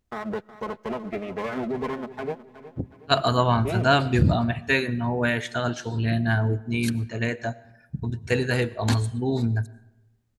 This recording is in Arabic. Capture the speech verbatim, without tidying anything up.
عندك تلات آلاف جنيه، ده يعني يقدر يعمل حاجة؟ لا طبعا، فده جامد. بيبقى محتاج ان هو يشتغل شغلانة واتنين وتلاتة، وبالتالي ده هيبقى مظلوم.